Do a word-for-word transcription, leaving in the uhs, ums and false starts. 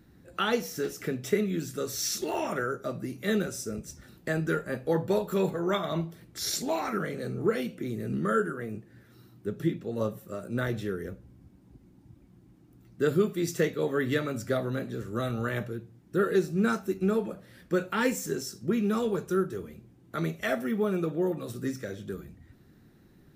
ISIS continues the slaughter of the innocents, and their, or Boko Haram slaughtering and raping and murdering the people of uh, Nigeria. The Houthis take over Yemen's government, just run rampant. There is nothing, nobody. But ISIS, we know what they're doing. I mean, everyone in the world knows what these guys are doing.